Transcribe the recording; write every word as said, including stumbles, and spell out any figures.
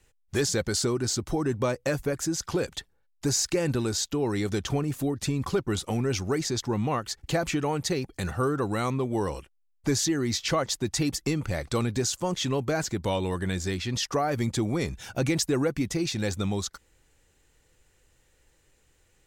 This episode is supported by F X's Clipped, the scandalous story of the twenty fourteen Clippers owner's racist remarks captured on tape and heard around the world. The series charts the tape's impact on a dysfunctional basketball organization striving to win against their reputation as the most